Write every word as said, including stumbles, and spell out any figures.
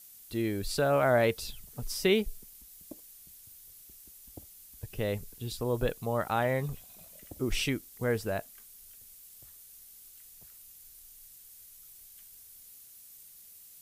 do. So, all right, let's see. Okay, just a little bit more iron. Ooh, shoot, where's that?